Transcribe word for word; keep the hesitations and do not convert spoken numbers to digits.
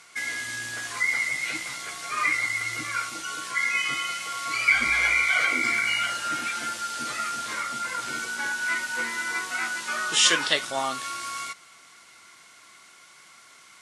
This shouldn't take long.